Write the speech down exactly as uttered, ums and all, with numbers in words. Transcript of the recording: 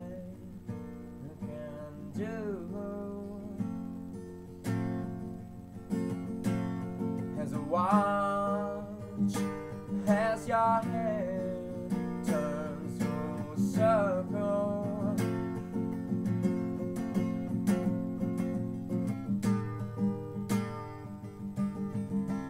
can do as I watch as your head turns full circle.